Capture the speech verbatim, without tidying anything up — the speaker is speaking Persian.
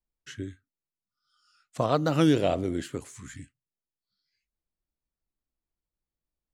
فقط نخواهی قهوه بهش بفروشی.